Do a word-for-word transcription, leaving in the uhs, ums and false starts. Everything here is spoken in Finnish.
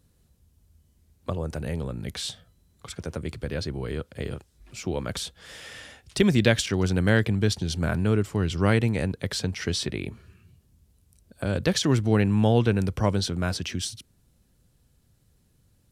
Mä luen tän englanniksi, koska tätä Wikipedia-sivua ei ole, ei ole suomeksi. Timothy Dexter was an American businessman noted for his writing and eccentricity. Uh, Dexter was born in Malden in the province of Massachusetts.